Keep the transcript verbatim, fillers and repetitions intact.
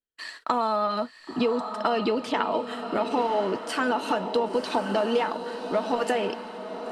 呃，油呃，油条，然后掺了很多不同的料，然后再